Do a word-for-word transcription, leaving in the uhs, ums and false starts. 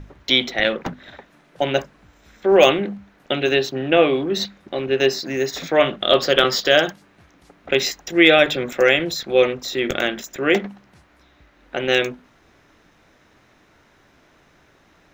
detail. On the front, under this nose, under this this front upside down stair, place three item frames, one, two, and three, and then